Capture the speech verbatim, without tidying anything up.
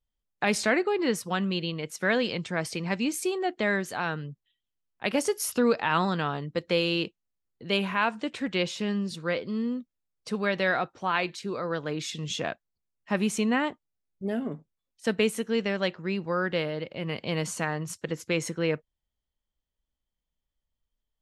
I started going to this one meeting. It's fairly interesting. Have you seen that there's, um, I guess it's through Al-Anon, but they, they have the traditions written to where they're applied to a relationship. Have you seen that? No. So basically they're like reworded in a, in a sense, but it's basically a